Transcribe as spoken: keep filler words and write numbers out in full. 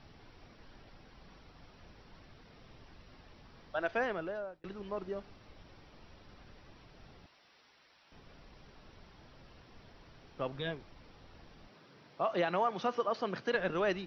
ما انا فاهم اللي هي جليد النار دي. اه طب جامد. اه يعني هو المسلسل اصلا مخترع الروايه دي.